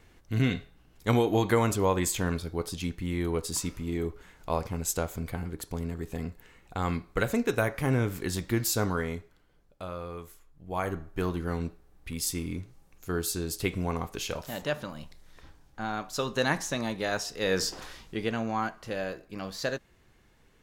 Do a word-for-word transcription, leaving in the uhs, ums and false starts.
Mm-hmm. And we'll we'll go into all these terms, like what's a G P U, what's a C P U, all that kind of stuff, and kind of explain everything. Um, but I think that that kind of is a good summary of why to build your own P C versus taking one off the shelf. Yeah, definitely. Uh, so the next thing, I guess, is you're going to want to, you know, set it